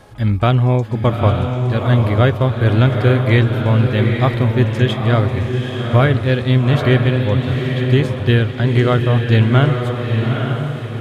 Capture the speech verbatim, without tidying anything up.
Im Bahnhof Wuppertal. Der Angreifer verlangte Geld von dem achtundvierzig-Jährigen, weil er ihm nicht geben wollte, stieß der Angreifer den Mann